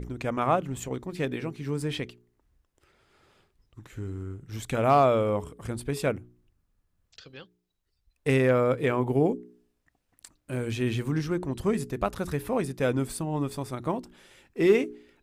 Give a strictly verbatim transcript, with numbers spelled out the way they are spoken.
Avec nos camarades, je me suis rendu compte qu'il y a des gens qui jouent aux échecs. Donc euh, jusqu'à là, euh, rien de spécial. Très bien. Et, euh, et en gros, euh, j'ai, j'ai voulu jouer contre eux, ils n'étaient pas très très forts, ils étaient à neuf cents, neuf cent cinquante. Et